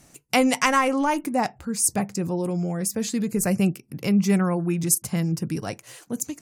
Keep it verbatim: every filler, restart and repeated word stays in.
And and I like that perspective a little more, especially because I think in general we just tend to be like, let's make